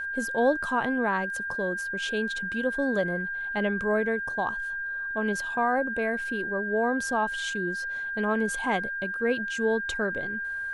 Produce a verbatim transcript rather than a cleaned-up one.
His old cotton rags of clothes were changed to beautiful linen and embroidered cloth. On his hard, bare feet were warm, soft shoes, and on his head a great jeweled turban.